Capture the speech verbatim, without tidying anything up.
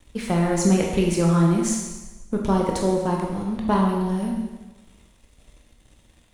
"Fair as may it please your highness," replied the tall vagabond, bowing low.